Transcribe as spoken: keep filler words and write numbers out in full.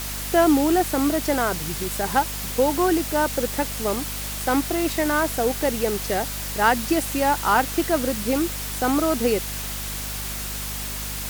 मूलसंरचनाभिः सह भौगोलिकपृथक्त्वं, सम्प्रेषणासौकर्यं च राज्यस्य आर्थिकवृद्धिं संरोधयति।